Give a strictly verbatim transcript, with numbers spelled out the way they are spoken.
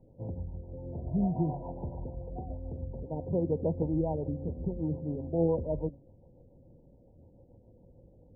Jesus. And I pray that that's a reality continuously and more ever